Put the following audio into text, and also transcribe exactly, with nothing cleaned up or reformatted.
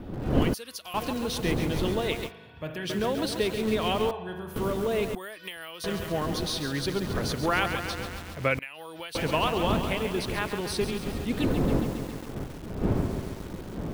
points that it's often mistaken as a lake. But there's no mistaking the Ottawa River for a lake where it narrows and forms a series of impressive rapids. About an hour west of Ottawa, Canada's capital city, you can...